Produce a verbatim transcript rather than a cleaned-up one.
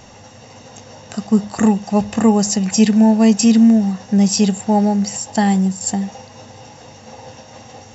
какой круг вопросов дерьмовое дерьмо на дерьмовом станется